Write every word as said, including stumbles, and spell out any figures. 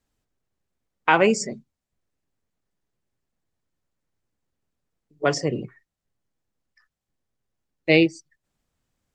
A, B y C. ¿Cuál sería? Seis.